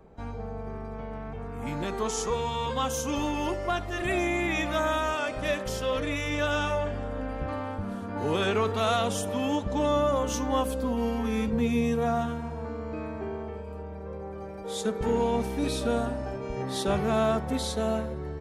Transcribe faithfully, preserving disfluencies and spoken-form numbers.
Είναι το σώμα σου πατρίδα και εξορία, ο έρωτας του κόσμου αυτού η μοίρα. Σε πόθησα, σ' αγάπησα